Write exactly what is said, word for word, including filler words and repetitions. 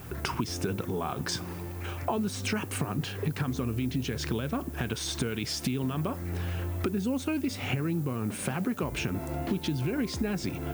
twisted lugs. On the strap front, it comes on a vintage Escaleva and a sturdy steel number, but there's also this herringbone fabric option, which is very snazzy.